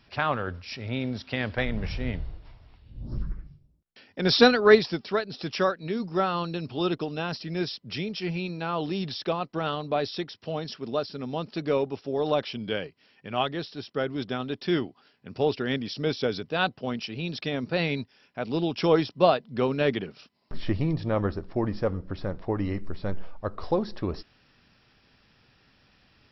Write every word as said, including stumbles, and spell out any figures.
countered Shaheen's campaign machine. In a Senate race that threatens to chart new ground in political nastiness, Jeanne Shaheen now leads Scott Brown by six points with less than a month to go before Election Day. In August, the spread was down to two. And pollster Andy Smith says at that point, Shaheen's campaign had little choice but go negative. Shaheen's numbers at forty-seven percent, forty-eight percent are close to us.